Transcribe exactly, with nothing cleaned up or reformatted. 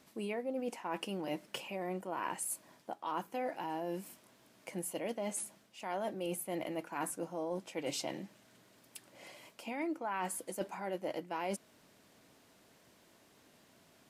We are going to be talking with Karen Glass, the author of Consider This, Charlotte Mason in the Classical Tradition. Karen Glass is a part of the advisory